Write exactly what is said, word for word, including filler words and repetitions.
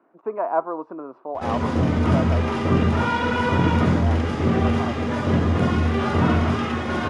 think I ever listened to this full album.